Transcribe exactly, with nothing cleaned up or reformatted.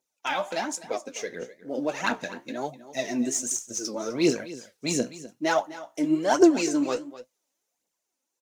I often ask about the trigger. Well, what happened, you know? And, and this is this is one of the reasons. Reasons. Now, another reason what